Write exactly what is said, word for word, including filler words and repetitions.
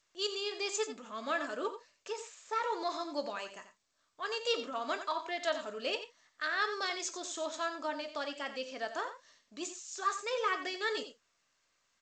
यी निर्देशित भ्रमणहरू के साह्रो महँगो भएका अनि ती भ्रमण अपरेटरहरूले आम मानिसको शोषण गर्ने तरिका देखेर त विश्वास नै लाग्दैन नि।